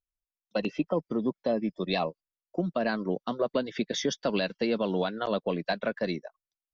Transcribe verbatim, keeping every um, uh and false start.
Verifica el producte editorial, comparant-lo amb la planificació establerta i avaluant-ne la qualitat requerida.